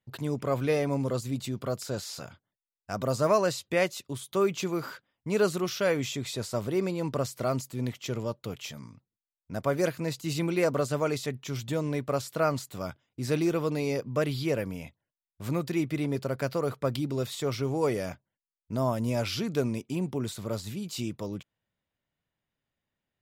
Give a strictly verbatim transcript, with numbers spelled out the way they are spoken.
к неуправляемому развитию процесса. Образовалось пять устойчивых, не разрушающихся со временем пространственных червоточин. На поверхности Земли образовались отчужденные пространства, изолированные барьерами, внутри периметра которых погибло все живое, но неожиданный импульс в развитии получил.